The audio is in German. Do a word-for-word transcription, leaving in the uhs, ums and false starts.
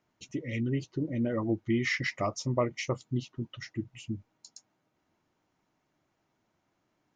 Die Einrichtung einer Europäischen Staatsanwaltschaft nicht unterstützen.